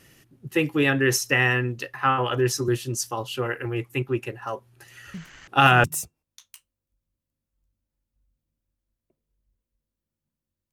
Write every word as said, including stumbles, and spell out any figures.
think we understand how other solutions fall short, and we think we can help. Uh,